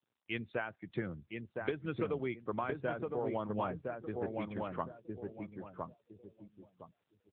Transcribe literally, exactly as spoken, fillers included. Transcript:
in Saskatoon. In Saskatoon. Business of the week for My Sask four one one is the teacher's trunk.